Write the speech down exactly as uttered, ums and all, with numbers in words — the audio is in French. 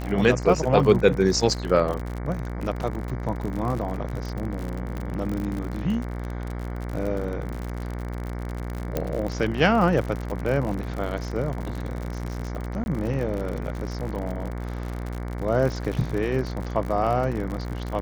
kilomètres, c'est pas votre date de naissance qui va... Ouais, on n'a pas beaucoup de points communs dans la façon dont on a mené notre vie. Euh, on, on s'aime bien, il hein, n'y a pas de problème, on est frères et sœurs, c'est certain, mais euh, la façon dont... Ouais, ce qu'elle fait, son travail, moi ce que je travaille,